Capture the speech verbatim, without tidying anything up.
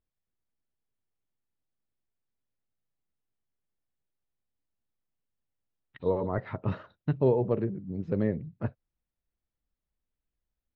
هو معاك حق. هو اوفر ريتد من زمان.